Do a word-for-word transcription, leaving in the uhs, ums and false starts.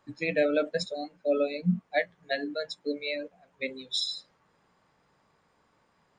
The three developed a strong following at Melbourne's premier venues.